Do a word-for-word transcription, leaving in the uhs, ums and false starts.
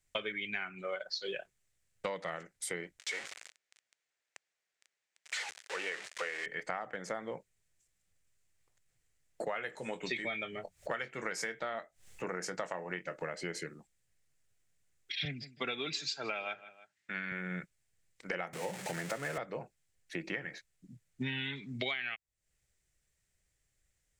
adivinando eso ya. Total, sí, sí. Oye, pues estaba pensando, ¿cuál es como tu sí, tipo, cuál es tu receta, tu receta favorita, por así decirlo? Pero dulce o salada. Mm, de las dos, coméntame de las dos, si tienes. Mm, bueno.